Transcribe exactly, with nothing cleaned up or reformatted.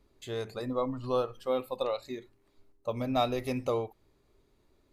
مش تلاقيني بقى مش ظاهر شوية الفترة الأخيرة. طمنا عليك انت و...